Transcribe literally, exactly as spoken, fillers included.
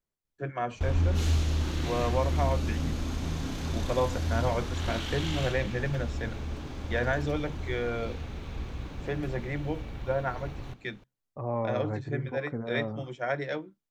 فيلم على الشاشة و- واروح اقعد بعيد، وخلاص احنا هنقعد نسمع الفيلم ونلم نلم نفسنا. يعني عايز اقول لك آه، فيلم ذا جرين بوك ده انا عملت فيه كده. انا اه، ذا قلت جرين الفيلم ده بوك ريت ده. ريتمه مش عالي قوي،